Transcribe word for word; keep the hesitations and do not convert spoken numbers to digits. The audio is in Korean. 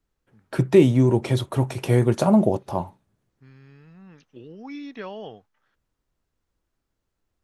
그때 이후로 계속 그렇게 계획을 짜는 것 같아. 음, 오히려